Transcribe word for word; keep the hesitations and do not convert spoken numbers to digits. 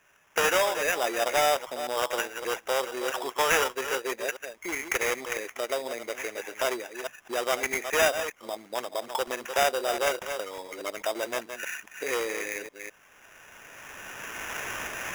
Pero bé, la llarga som nosaltres gestors i els custodis d'aquests diners i creiem que aquesta és una inversió necessària. Ja el vam iniciar, vam, bueno, vam començar de l'Albert, però lamentablement eh,